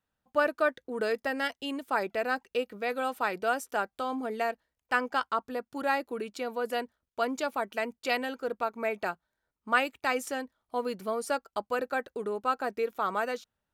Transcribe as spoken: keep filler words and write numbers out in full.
Uppercut उडयतना in फायटरांक एक वेगळो फायदो आसता तो म्हणल्यार तांकां आपले पुराय कुडीचें वजन पंचा फाटल्यान चॅनल करपाक मेळटा, माईक टायसन हो विध्वंसक अपरकट उडोवपा खातीर फामाद आशिल्लो.